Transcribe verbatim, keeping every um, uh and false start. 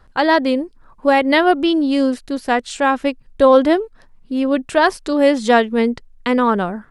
Aladdin, who had never been used to such traffic, told him he would trust to his judgment and honor.